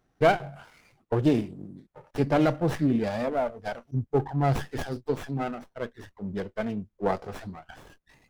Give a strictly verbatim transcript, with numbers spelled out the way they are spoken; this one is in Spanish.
Ya, oye, ¿qué tal la posibilidad de alargar un poco más esas dos semanas para que se conviertan en cuatro semanas?